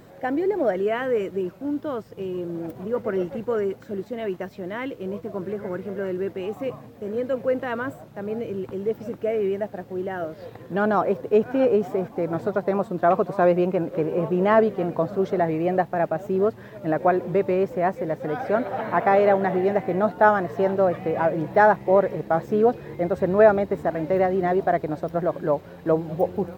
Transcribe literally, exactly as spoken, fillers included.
¿Cambió la modalidad de, de juntos, eh, digo, por el tipo de solución habitacional en este complejo, por ejemplo, del B P S, teniendo en cuenta además también el, el déficit que hay de viviendas para jubilados? No, no, este, este es, este, nosotros tenemos un trabajo, tú sabes bien que, que es Dinavi quien construye las viviendas para pasivos, en la cual B P S hace la selección. Acá eran unas viviendas que no estaban siendo este, habilitadas por eh, pasivos, entonces nuevamente se reintegra Dinavi para que nosotros lo, lo, lo